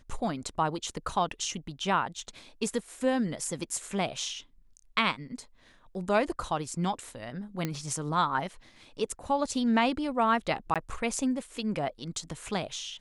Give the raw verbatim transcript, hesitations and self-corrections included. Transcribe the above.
point by which the cod should be judged is the firmness of its flesh. And, although the cod is not firm when it is alive, its quality may be arrived at by pressing the finger into the flesh.